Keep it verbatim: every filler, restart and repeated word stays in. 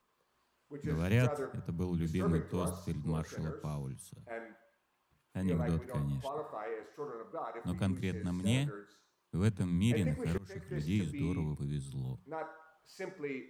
Говорят, это был любимый тост фельдмаршала Паульса. Анекдот, конечно. Но конкретно мне в этом мире на хороших людей здорово повезло.